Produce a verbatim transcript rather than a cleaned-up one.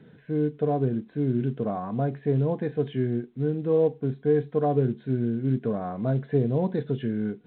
ストラベルツーウルトラマイク性能テスト中ムーンドロップスペーストラベルツーウルトラマイク性能テスト中